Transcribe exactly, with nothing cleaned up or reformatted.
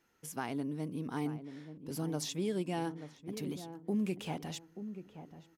Bisweilen, wenn ihm ein besonders schwieriger, natürlich umgekehrter